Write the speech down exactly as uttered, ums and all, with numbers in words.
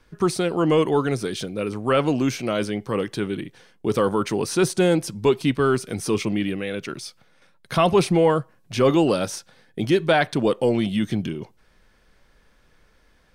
percent remote organization that is revolutionizing productivity with our virtual assistants, bookkeepers, and social media managers. Accomplish more, juggle less, and get back to what only you can do.